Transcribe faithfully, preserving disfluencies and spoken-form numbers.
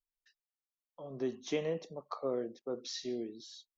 On the Jennette McCurdy web series.